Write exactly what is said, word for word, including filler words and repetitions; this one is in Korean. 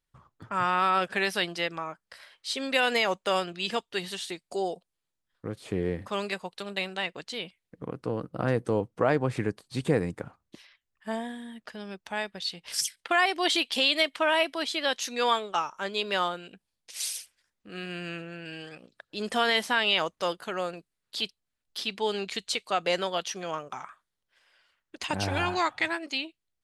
아, 그래서 이제 막 신변에 어떤 위협도 있을 수 있고 그렇지. 그런 게 걱정된다 이거지? 이것도 아예 또 프라이버시를 또 지켜야 되니까. 아, 그놈의 프라이버시. 프라이버시, 개인의 프라이버시가 중요한가? 아니면, 음, 인터넷상의 어떤 그런 기, 기본 규칙과 매너가 중요한가? 다 중요한 것 아, 같긴 한데.